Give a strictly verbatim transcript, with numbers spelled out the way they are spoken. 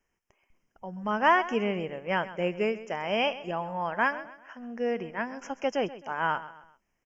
엄마가 길을 잃으면 네 글자에 영어랑 한글이랑 섞여져 있다.